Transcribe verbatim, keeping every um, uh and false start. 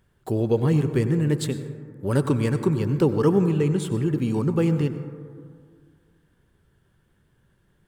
கோபமா இருப்பேன்னு நினைச்சேன். உனக்கும் எனக்கும் எந்த உறவும் இல்லைன்னு சொல்லிடுவியோன்னு பயந்தேன்.